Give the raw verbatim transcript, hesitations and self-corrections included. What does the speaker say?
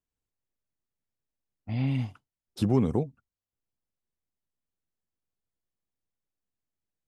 에이, 기본으로?